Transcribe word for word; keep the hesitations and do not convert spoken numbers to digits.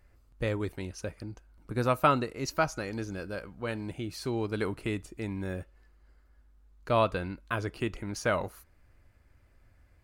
bear with me a second, because I found it, it's fascinating, isn't it, that when he saw the little kid in the garden as a kid himself,